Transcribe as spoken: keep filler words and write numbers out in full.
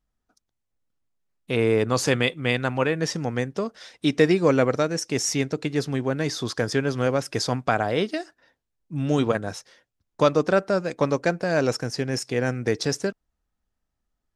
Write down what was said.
Eh, no sé, me, me enamoré en ese momento y te digo, la verdad es que siento que ella es muy buena y sus canciones nuevas que son para ella, muy buenas. Cuando trata de, cuando canta las canciones que eran de Chester,